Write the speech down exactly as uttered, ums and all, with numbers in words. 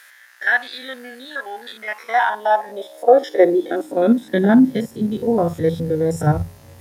Da die Eliminierung in der Kläranlage nicht vollständig erfolgt, gelangt es in die Oberflächengewässer.